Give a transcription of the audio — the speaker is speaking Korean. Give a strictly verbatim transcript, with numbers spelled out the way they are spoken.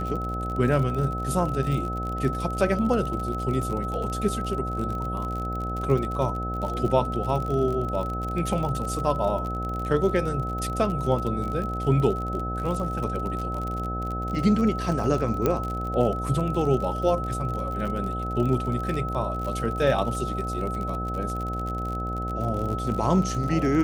그죠? 왜냐면은 그 사람들이 이게 갑자기 한 번에 돈, 돈이 들어오니까 어떻게 쓸 줄을 모르는 거야. 그러니까 막 도박도 하고 막 흥청망청 쓰다가 결국에는 직장 그만뒀는데 돈도 없고 그런 상태가 돼버리더라고. 이긴 돈이 다 날아간 거야? 어, 그 정도로 막 호화롭게 산 거야. 왜냐면 너무 돈이 크니까 어, 절대 안 없어지겠지 이런 생각으로 해서. 어, 진짜 마음 준비를